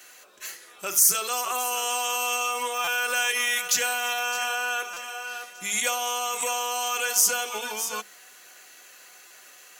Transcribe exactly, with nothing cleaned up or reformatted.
السلام عليك يا وارث